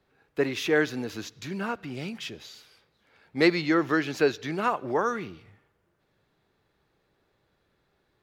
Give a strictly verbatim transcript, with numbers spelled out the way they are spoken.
that he shares in this is, do not be anxious. Maybe your version says, do not worry.